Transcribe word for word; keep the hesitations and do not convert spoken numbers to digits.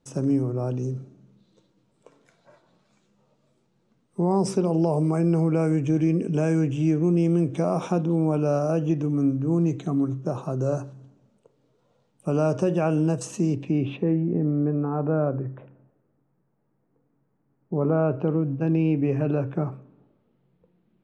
السميع العليم. واصل اللهم إنه لا يجيرني, لا يجيرني منك أحد ولا أجد من دونك ملتحدا، فلا تجعل نفسي في شيء من عذابك ولا تردني بهلكة